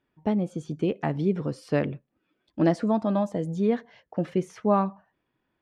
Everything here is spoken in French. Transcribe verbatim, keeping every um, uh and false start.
Pas nécessité à vivre seul. On a souvent tendance à se dire qu'on fait soit